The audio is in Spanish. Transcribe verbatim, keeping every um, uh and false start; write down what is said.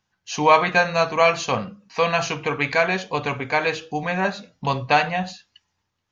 Su hábitat natural son: zonas subtropicales o tropicales húmedas, montañas.